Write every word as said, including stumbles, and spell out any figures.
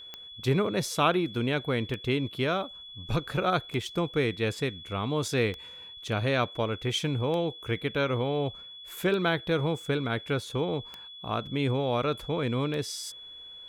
جنہوں نے ساری دنیا کو انٹرٹین کیا بکرا کشتوں پہ جیسے ڈراموں سے. چاہے آپ پولیٹیشین ہو, کرکٹر ہو, فلم ایکٹر ہو, فلم ایکٹریس ہو, آدمی ہو, عورت ہو, انہوں نے